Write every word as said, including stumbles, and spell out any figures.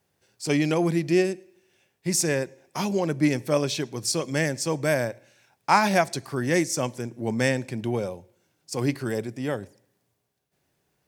So you know what he did? He said, I want to be in fellowship with man so bad, I have to create something where man can dwell. So he created the earth.